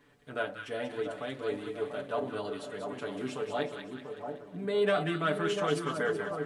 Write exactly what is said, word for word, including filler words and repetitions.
And that jangly, twangly that you get with that double melody string, which I usually like, may not be my first choice for Fairfair.